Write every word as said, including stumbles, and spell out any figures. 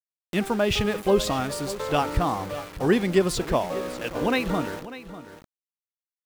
information at flow sciences dot com, or even give us a call at one eight hundred